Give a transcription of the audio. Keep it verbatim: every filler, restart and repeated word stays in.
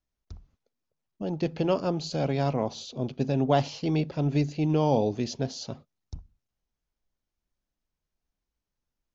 Mae'n dipyn o amser i aros, ond byddai'n well i mi pan fydd hi nôl fis nesa.